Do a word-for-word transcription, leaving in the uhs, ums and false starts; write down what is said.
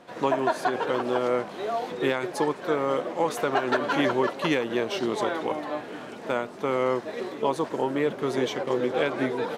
Nagyon szépen játszott, azt emelném ki, hogy kiegyensúlyozott volt. Tehát azok a mérkőzések, amit eddig